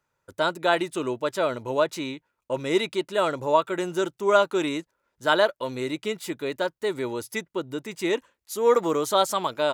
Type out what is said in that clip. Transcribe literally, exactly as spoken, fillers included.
भारतांत गाडी चलोवपाच्या अणभवाची अमेरिकेंतल्या अणभवाकडेन जर तुळा करीत, जाल्यार अमेरिकेंत शिकयतात ते वेवस्थीत पद्दतीचेर चड भरवंसो आसा म्हाका.